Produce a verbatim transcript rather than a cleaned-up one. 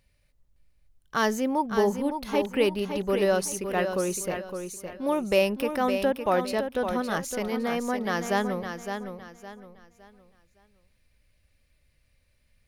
আজি মোক বহুত ঠাইত ক্ৰেডিট দিবলৈ অস্বীকাৰ কৰিছে। মোৰ বেংক একাউণ্টত পৰ্যাপ্ত ধন আছে নে নাই মই নাজানো।